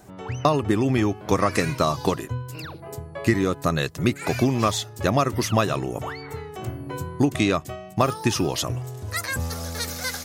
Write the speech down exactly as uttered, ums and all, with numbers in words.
Albi Lumiukko rakentaa kodin. Kirjoittaneet Mikko Kunnas ja Markus Majaluoma. Lukija Martti Suosalo.